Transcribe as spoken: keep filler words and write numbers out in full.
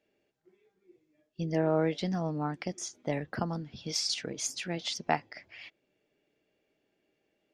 In their original market, their common history stretched back